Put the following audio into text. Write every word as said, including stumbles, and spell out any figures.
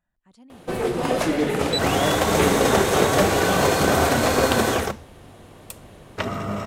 At any rate.